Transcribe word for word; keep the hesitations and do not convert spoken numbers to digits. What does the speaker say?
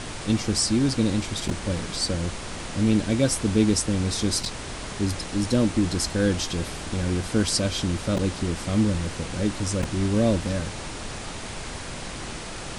interests you is going to interest your players. So, I mean, I guess the biggest thing is just is, is don't be discouraged if, you know, your first session you felt like you were fumbling with it, right? Because, like, we were all there.